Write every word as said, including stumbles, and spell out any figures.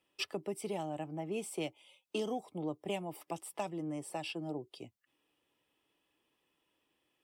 Девушка потеряла равновесие и рухнула прямо в подставленные Сашины руки.